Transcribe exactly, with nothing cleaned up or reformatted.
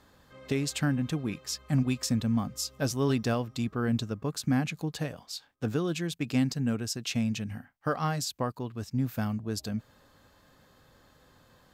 Days turned into weeks, and weeks into months. As Lily delved deeper into the book's magical tales, the villagers began to notice a change in her. Her eyes sparkled with newfound wisdom.